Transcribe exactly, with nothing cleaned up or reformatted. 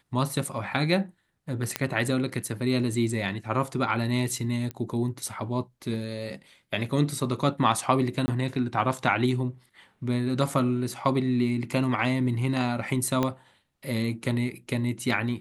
مصيف او حاجه. آه، بس كانت عايزه اقول لك كانت سفريه لذيذه يعني، اتعرفت بقى على ناس هناك وكونت صحابات، آه، يعني كونت صداقات مع اصحابي اللي كانوا هناك اللي اتعرفت عليهم، بالاضافه لاصحابي اللي اللي كانوا معايا من هنا رايحين سوا. آه، كان كانت يعني